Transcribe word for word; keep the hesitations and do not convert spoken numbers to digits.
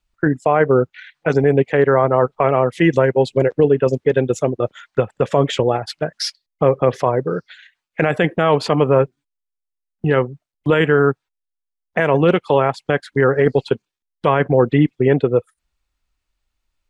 crude fiber as an indicator on our on our feed labels when it really doesn't get into some of the the, the functional aspects of, of fiber. And I think now some of the you know later analytical aspects, we are able to dive more deeply into the